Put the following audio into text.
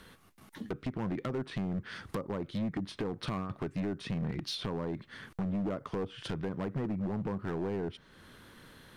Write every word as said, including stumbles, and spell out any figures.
the people on the other team, but like you could still talk with your teammates. So like when you got closer to them, like maybe one bunker away or